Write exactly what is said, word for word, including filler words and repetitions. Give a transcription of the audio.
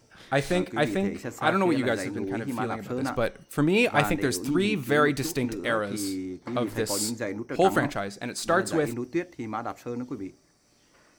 I think I think I don't know what you guys have been kind of feeling about this, but for me, I think there's three very distinct eras of this whole franchise, and it starts with